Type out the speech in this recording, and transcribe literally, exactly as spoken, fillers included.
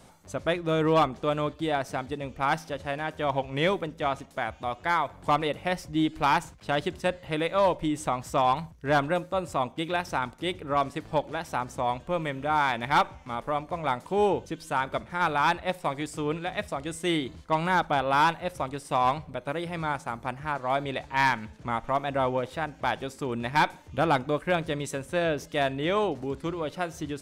สเปคโดยรวมตัว Nokia สาม เจ็ดหนึ่ง Plus จะใช้หน้าจอหกนิ้วเป็นจอสิบแปดต่อเก้าความละเอียด เอช ดี Plus ใช้ชิปเซ็ต Helio พี สองสิบสอง แรมเริ่มต้นสองกิกะไบต์และสามกิกะไบต์ รอม สิบหกและสามสิบสองเพิ่มเมมได้นะครับมาพร้อมกล้องหลังคู่สิบสามกับห้าล้าน เอฟ สองจุดศูนย์ และ เอฟ สองจุดสี่ กล้องหน้าแปดล้าน เอฟ สองจุดสอง แบตเตอรี่ให้มา สามพันห้าร้อย มิลลิแอมป์มาพร้อม Android เวอร์ชัน แปดจุดศูนย์ นะครับด้านหลังตัวเครื่องจะมีเซ็นเซอร์สแกนนิ้ว Bluetooth เวอร์ชัน สี่จุด